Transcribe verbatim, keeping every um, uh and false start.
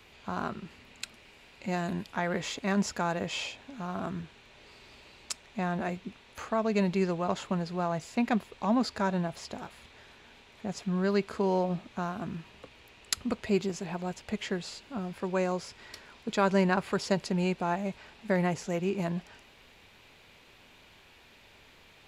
um, and Irish and Scottish, um, and I'm probably going to do the Welsh one as well. I think I've almost got enough stuff. Got some really cool um, book pages that have lots of pictures uh, for Wales, which oddly enough were sent to me by a very nice lady in